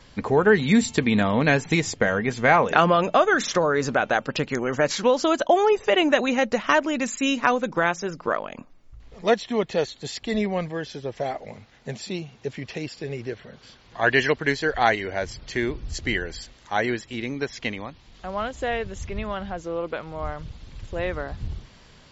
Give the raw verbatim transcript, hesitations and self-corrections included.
Quarter used to be known as the Asparagus Valley, among other stories about that particular vegetable, so it's only fitting that we head to Hadley to see how the grass is growing. Let's do a test, the skinny one versus a fat one, and see if you taste any difference. Our digital producer, Ayu, has two spears. Ayu is eating the skinny one. I want to say the skinny one has a little bit more flavor.